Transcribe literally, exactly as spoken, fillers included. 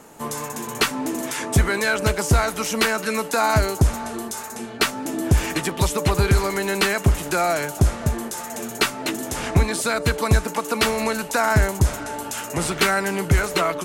Тебя нежно касаясь, души медленно тают, и тепло, что подарила, меня не покидает. Мы не с этой планеты, потому мы летаем. Мы за гранью небес, да.